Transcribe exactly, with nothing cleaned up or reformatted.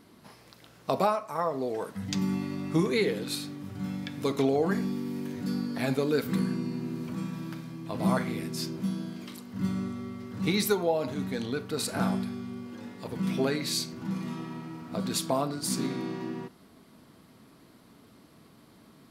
about our Lord, who is the glory and the lifter of our heads. He's the one who can lift us out of a place of despondency,